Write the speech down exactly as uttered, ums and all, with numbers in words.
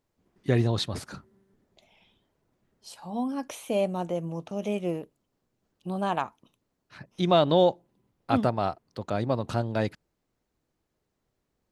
やり直しますか？小学生まで戻れるのなら、今のうん。頭とか今の考え